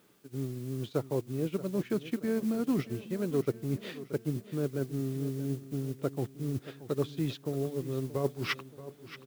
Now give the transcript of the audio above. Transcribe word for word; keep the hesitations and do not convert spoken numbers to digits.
mm, zachodnie, że będą się od siebie różnić, nie będą takimi, takim, taką rosyjską babuszką.